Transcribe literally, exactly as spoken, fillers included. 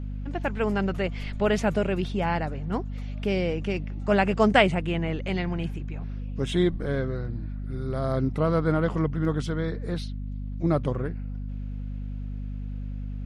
Empezar preguntándote por esa torre vigía árabe, ¿no? Que, que con la que contáis aquí en el en el municipio. Pues sí, eh, la entrada de Narejo lo primero que se ve es una torre.